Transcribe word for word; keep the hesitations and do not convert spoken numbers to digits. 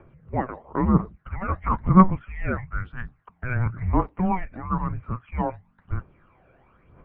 Bueno, a ver, primero quiero aclarar lo siguiente. Eh, no estoy en una organización